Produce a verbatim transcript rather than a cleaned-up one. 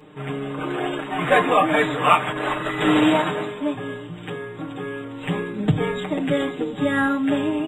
比赛就要开始了。